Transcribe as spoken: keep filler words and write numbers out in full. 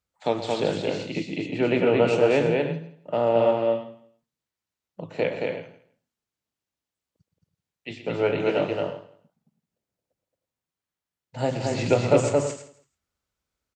Kommt sehr, sehr. Ich, ich überlege noch was erwähnen. Äh, okay, okay. Ich bin ready, genau. genau. Nein, das ist nicht was das.